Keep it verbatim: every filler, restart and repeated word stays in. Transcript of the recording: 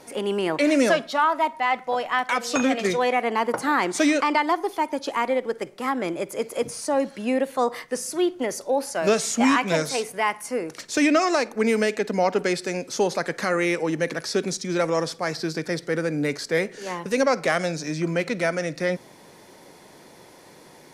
Any meal. Any meal. So jar that bad boy up Absolutely. and you can enjoy it at another time. So you, and I love the fact that you added it with the gammon. It's it's it's so beautiful. The sweetness also. The sweetness. I can taste that too. So you know, like when you make a tomato-basting sauce like a curry, or you make like certain stews that have a lot of spices, they taste better the next day. Yeah. The thing about gammons is you make a gammon in ten